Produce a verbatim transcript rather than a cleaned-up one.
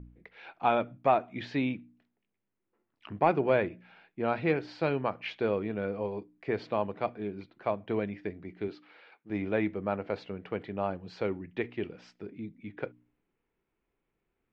Uh, but you see, and by the way, you know, I hear so much still, you know, oh, Keir Starmer can't, can't do anything because the Labour manifesto in twenty-nine was so ridiculous that you, you could.